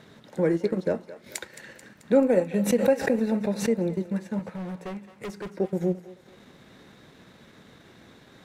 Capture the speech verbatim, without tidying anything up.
On va laisser comme ça. Donc voilà, je ne sais pas ce que vous en pensez, donc dites-moi ça en commentaire. Est-ce que pour vous,